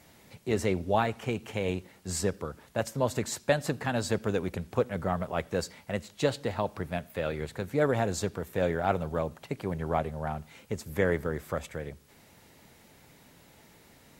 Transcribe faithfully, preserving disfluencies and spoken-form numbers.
is a Y K K zipper. That's the most expensive kind of zipper that we can put in a garment like this, and it's just to help prevent failures. Because if you ever had a zipper failure out on the road, particularly when you're riding around, it's very, very frustrating.